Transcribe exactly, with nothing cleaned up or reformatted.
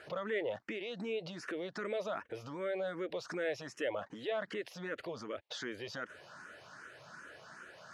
Управление. Передние дисковые тормоза. Сдвоенная выпускная система. Яркий цвет кузова. шестьдесят.